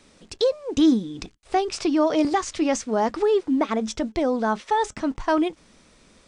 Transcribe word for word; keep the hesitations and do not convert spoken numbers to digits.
Indeed. Thanks to your illustrious work, we've managed to build our first component